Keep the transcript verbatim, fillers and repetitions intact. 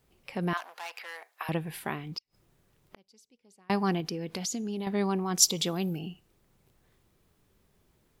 make a mountain biker out of a friend. That just because I want to do it doesn't mean everyone wants to join me.